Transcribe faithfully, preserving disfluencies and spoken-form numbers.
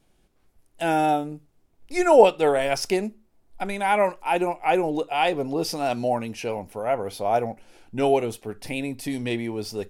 Um, you know what they're asking. I mean, I don't, I don't, I don't, I haven't listened to that morning show in forever, so I don't know what it was pertaining to. Maybe it was the